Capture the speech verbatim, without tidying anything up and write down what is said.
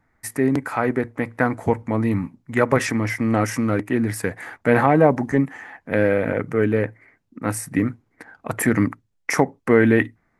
isteğini kaybetmekten korkmalıyım. Ya başıma şunlar şunlar gelirse. Ben hala bugün e, böyle nasıl diyeyim, atıyorum, çok böyle